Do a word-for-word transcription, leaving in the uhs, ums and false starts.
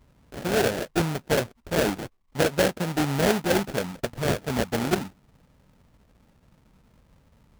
clear in the first code that there can be no datum apart from a belief.